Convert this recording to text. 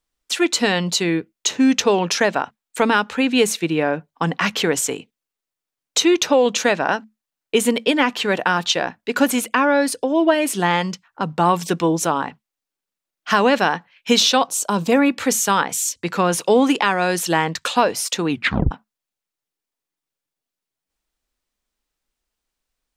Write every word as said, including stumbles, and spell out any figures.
Let's return to Too Tall Trevor from our previous video on accuracy. Too Tall Trevor is an inaccurate archer because his arrows always land above the bullseye. However, his shots are very precise because all the arrows land close to each other.